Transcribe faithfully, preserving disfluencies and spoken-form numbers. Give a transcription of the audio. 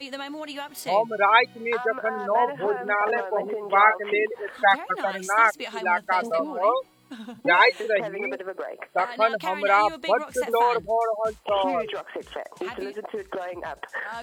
At the moment, what are you up to? हम रात में जखन नौ भोजनालय पहुंचबाक लेल एकटा खतरनाक इलाका सँ जाइत रही तखन हमरा बड्ड डर भऽ रहल छल।